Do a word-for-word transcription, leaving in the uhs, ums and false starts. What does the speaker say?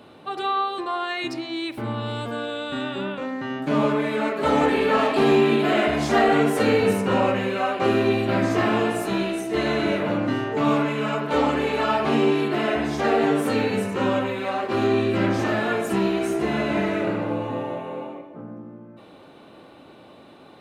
Almighty Father. Gloria, Gloria in excelsis, Gloria in excelsis Deo. Gloria, Gloria in excelsis, Gloria in excelsis Deo.